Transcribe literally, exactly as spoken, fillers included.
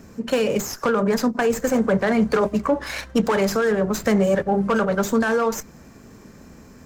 que es, Colombia es un país que se encuentra en el trópico y por eso debemos tener un, por lo menos una dosis